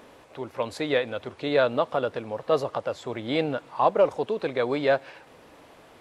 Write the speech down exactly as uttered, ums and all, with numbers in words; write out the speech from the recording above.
الفرنسية إن تركيا نقلت المرتزقة السوريين عبر الخطوط الجوية